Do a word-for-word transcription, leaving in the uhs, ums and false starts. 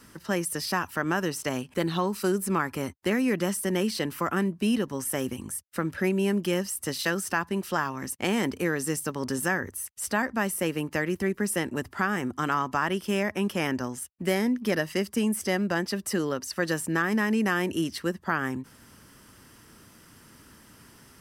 place to shop for Mother's Day than Whole Foods Market. They're your destination for unbeatable savings, from premium gifts to show-stopping flowers and irresistible desserts. Start by saving thirty-three percent with Prime on all body care and candles. Then get a fifteen-stem bunch of tulips for just nine ninety-nine each with Prime.